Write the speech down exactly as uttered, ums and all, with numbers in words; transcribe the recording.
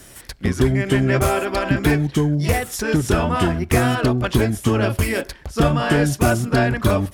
Wir singen in der Badewanne mit. Jetzt ist Sommer, egal ob man schwitzt oder friert. Sommer ist was in deinem Kopf